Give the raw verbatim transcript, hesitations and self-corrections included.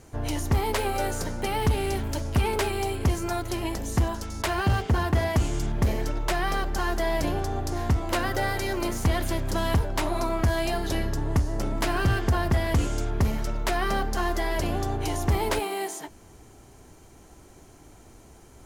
Измени, собери, выкини изнутри все. Подари мне, подари, подари мне сердце твое полное лжи. Подари мне, подари, измени.